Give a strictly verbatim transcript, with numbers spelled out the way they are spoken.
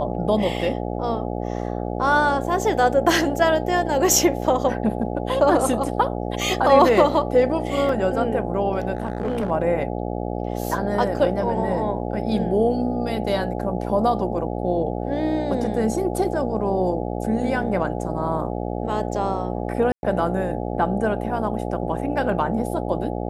어, 넌 어때? 어. 아, 사실 나도 남자로 태어나고 싶어. 아, 진짜? 아니 근데 어. 대부분 여자한테 음. 물어보면은 다 그렇게 음. 말해. 나는 아, 그, 왜냐면은 어, 어. 이 음. 몸에 대한 그런 변화도 그렇고 음. 어쨌든 신체적으로 불리한 게 많잖아. 맞아. 그러니까 나는 남자로 태어나고 싶다고 막 생각을 많이 했었거든?